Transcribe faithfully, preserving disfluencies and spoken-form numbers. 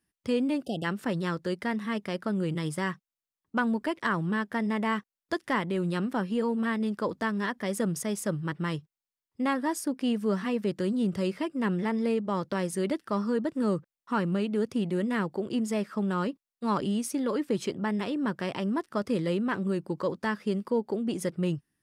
thế nên cả đám phải nhào tới can hai cái con người này ra. Bằng một cách ảo ma Canada, tất cả đều nhắm vào Hyoma nên cậu ta ngã cái rầm say sẩm mặt mày. Nagatsuki vừa hay về tới nhìn thấy khách nằm lăn lê bò toài dưới đất có hơi bất ngờ, hỏi mấy đứa thì đứa nào cũng im re không nói, ngỏ ý xin lỗi về chuyện ban nãy mà cái ánh mắt có thể lấy mạng người của cậu ta khiến cô cũng bị giật mình.